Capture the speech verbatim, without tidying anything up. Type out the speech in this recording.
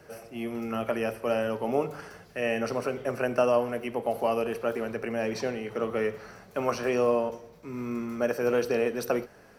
y una calidad fuera de lo común. Eh, nos hemos enfrentado a un equipo con jugadores prácticamente de primera división y creo que hemos sido mmm, merecedores de, de esta victoria.